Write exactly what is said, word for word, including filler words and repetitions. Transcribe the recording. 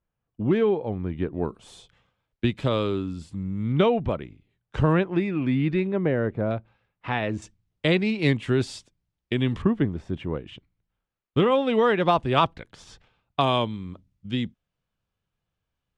will only get worse because nobody currently leading America has any interest in improving the situation. They're only worried about the optics. Um, the